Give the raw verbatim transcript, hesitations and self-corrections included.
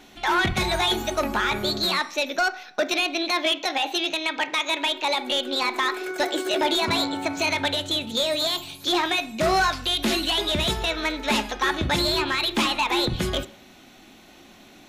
और कर लो गाइस, देखो बात है कि आप सभी को उतने दिन का वेट तो वैसे भी करना पड़ता अगर भाई कल अपडेट नहीं आता। तो इससे बढ़िया भाई सबसे ज्यादा बढ़िया चीज ये हुई है कि हमें दो अपडेट मिल जाएंगे भाई फिर मंथ में, तो काफी बढ़िया हमारी फायदा है भाई।